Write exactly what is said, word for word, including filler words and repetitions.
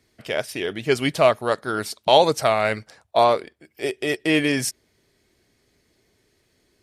podcast here because we talk Rutgers all the time. Uh, it, it, it is